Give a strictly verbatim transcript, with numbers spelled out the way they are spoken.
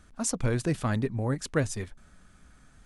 I suppose they find it more expressive.